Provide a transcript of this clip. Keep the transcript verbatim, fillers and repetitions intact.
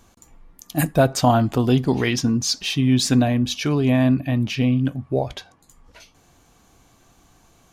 At that time, for legal reasons, she used the names Julianne and Jean Watt.